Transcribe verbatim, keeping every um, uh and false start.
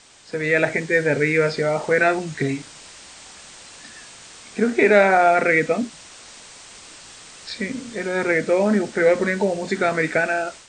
Se veía la gente desde arriba hacia abajo, era un clip. Creo que era reggaetón. Sí, era de reggaetón y igual ponían como música americana